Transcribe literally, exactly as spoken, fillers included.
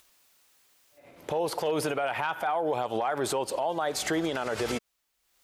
Polls close in about a half hour. We'll have live results all night streaming on our W.